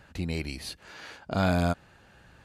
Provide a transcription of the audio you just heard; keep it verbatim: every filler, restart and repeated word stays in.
nineteen eighties. Uh,